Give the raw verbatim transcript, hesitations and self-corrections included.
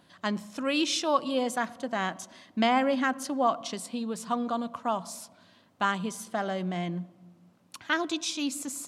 And three short years after that, Mary had to watch as he was hung on a cross by his fellow men. How did she